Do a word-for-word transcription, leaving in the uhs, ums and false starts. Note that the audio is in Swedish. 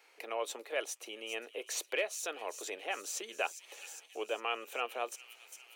kanal som kvällstidningen Expressen har på sin hemsida och där man framförallt